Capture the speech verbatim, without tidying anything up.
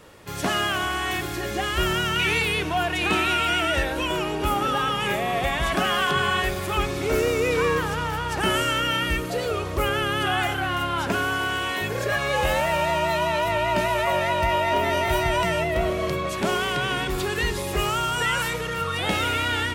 Time to die. E morir. Time for la guerra. Time for peace. Time to cry. Time to live. Time to destroy.